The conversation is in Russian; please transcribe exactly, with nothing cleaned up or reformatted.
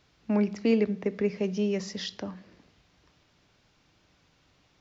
мультфильм ты приходи если что